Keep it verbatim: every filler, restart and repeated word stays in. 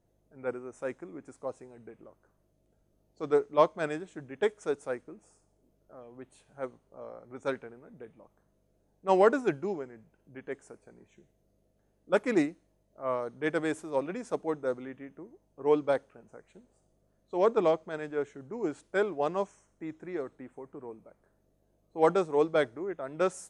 and there is a cycle which is causing a deadlock. So the lock manager should detect such cycles uh, which have uh, resulted in a deadlock. Now what does it do when it detects such an issue? Luckily uh, databases already support the ability to roll back transactions. So what the lock manager should do is tell one of T three or T four to roll back. So what does rollback do? It undoes